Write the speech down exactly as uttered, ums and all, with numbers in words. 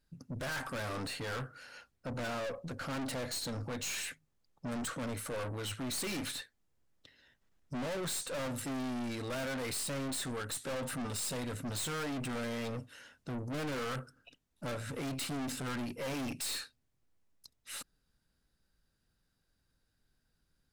background here about the context in which one twenty-four was received. Most of the Latter-day Saints who were expelled from the state of Missouri during the winter of eighteen thirty-eight